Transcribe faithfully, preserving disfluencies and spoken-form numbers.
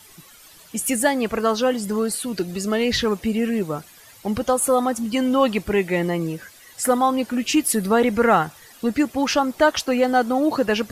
Истязания продолжались двое суток, без малейшего перерыва. Он пытался ломать мне ноги, прыгая на них. Сломал мне ключицу и два ребра. Лупил по ушам так, что я на одно ухо даже